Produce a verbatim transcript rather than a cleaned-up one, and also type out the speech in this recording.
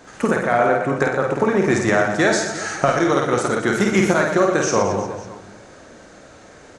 του δεκάλεπτου, του τέταρτου, πολύ μικρής διάρκειας, γρήγορα και θα βελτιωθεί, οι θρακιώτες όμως.